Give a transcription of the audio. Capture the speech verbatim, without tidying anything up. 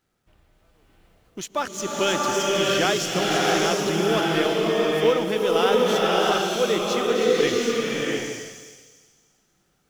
Os participantes que já estão hospedados em um hotel foram revelados em uma coletiva de imprensa.